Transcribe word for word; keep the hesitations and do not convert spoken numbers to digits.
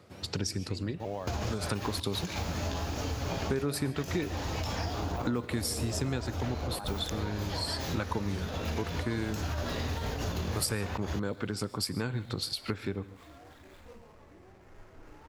trescientos mil, no es tan costoso, pero siento que lo que sí se me hace como costoso es la comida, porque no sé, como que me da pereza cocinar, entonces prefiero